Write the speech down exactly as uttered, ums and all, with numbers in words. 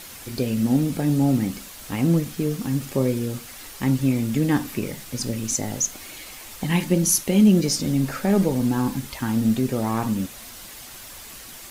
Today, moment by moment, I am with you, I'm for you, I'm here, and do not fear, is what he says. And I've been spending just an incredible amount of time in Deuteronomy.